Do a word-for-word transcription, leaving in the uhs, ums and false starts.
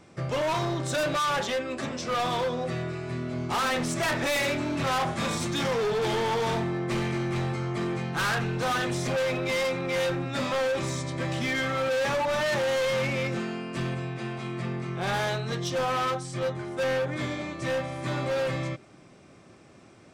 Bull-to margin control, I'm stepping off the stool, and I'm swinging in the most peculiar way, and the charts look very different